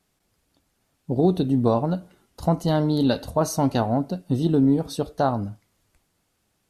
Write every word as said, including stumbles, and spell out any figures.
Route du Born, trente et un mille trois cent quarante Villemur-sur-Tarn